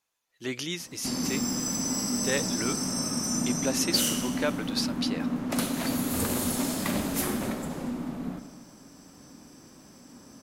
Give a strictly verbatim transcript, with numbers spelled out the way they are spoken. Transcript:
L'église est citée dès le et placée sous le vocable de saint Pierre.